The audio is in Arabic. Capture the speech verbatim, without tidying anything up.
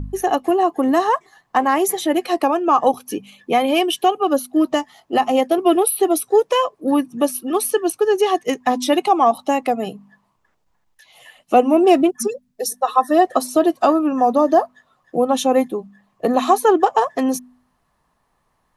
عايزة آكلها كلها، أنا عايزة أشاركها كمان مع أختي. يعني هي مش طالبة بسكوتة، لأ هي طالبة نص بسكوتة، وبس نص البسكوتة دي هت... هتشاركها مع أختها كمان. فالمهم يا بنتي، الصحفية اتأثرت قوي بالموضوع ده ونشرته. اللي حصل بقى إن